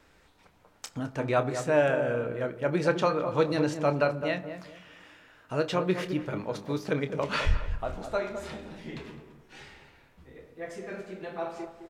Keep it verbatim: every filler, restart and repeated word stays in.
Tak já bych, se, já bych začal hodně nestandardně a začal bych vtipem, odpusťte mi to. Ale postavím se. Jak si ten vtip nepatří?